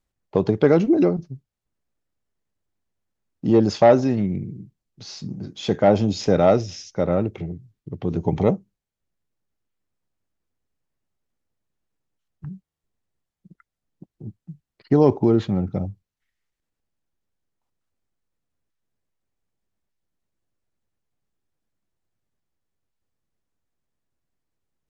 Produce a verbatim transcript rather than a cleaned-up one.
Então tem que pegar de melhor. Então. E eles fazem s- checagem de Serasa, esses caralho, pra, pra poder comprar? Que loucura esse mercado.